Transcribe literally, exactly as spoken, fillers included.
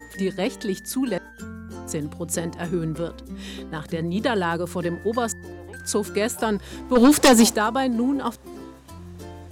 die rechtlich zulässig zehn Prozent erhöhen wird. Nach der Niederlage vor dem obersten Gerichtshof gestern beruft er sich dabei nun auf